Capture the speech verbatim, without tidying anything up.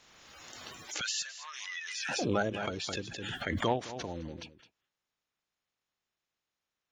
For several years, Ladd hosted a golf tournament.